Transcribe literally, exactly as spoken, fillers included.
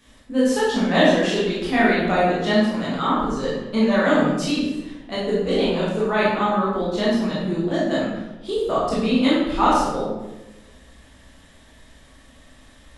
That such a measure should be carried by the gentlemen opposite, in their own teeth, at the bidding of the right honourable gentleman who led them, he thought to be impossible.